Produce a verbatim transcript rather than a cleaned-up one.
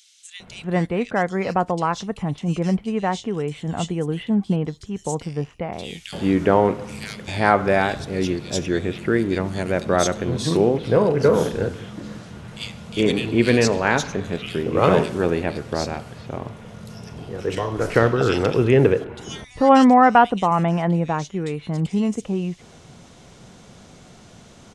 President Dave Gregory about the lack of attention given to the evacuation of the Aleutians Native people to this day. You don't have that as, you, as your history? You don't have that brought up in the schools? No, we don't. That's, in, even in Alaskan history, you right. don't really have it brought up. So, yeah, they bombed Dutch Harbor, and that was the end of it. To learn more about the bombing and the evacuation, tune into K U C.